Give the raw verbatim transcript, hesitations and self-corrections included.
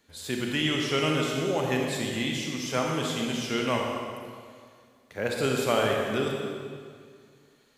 Zebedeus sønnernes mor hen til Jesus sammen med sine sønner, kastede sig ned